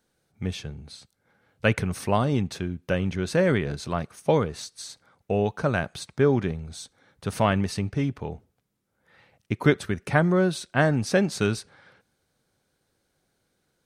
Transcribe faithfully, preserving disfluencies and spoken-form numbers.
missions. They can fly into dangerous areas like forests or collapsed buildings to find missing people. Equipped with cameras and sensors,